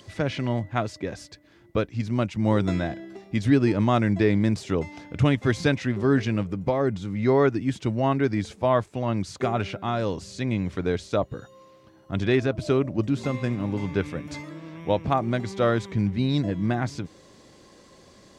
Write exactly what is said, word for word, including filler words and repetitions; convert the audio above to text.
professional house guest, but he's much more than that. He's really a modern-day minstrel, a twenty-first century version of the bards of yore that used to wander these far-flung Scottish isles singing for their supper. On today's episode, we'll do something a little different. While pop megastars convene at massive